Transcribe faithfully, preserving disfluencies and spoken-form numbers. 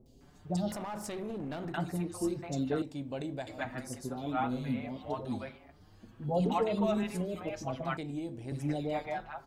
जहां समाज सेवी नंद किसी कोई संजय की बड़ी बहन के ससुराल में मौत हो गई है। बॉडी को अभी पोस्टमार्टम के लिए भेज दिया गया था।